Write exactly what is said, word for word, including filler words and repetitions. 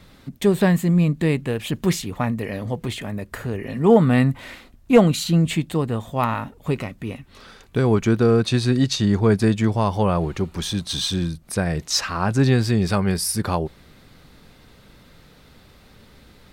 就算是面对的是不喜欢的人或不喜欢的客人，如果我们用心去做的话，会改变。对，我觉得其实一期一会这句话后来我就不是只是在茶这件事情上面思考，